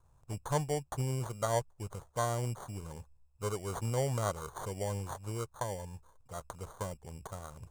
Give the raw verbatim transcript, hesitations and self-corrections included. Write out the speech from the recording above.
He tumbled Keenes about with a fine feeling that it was no matter so long as Leah Collins got to the front in time.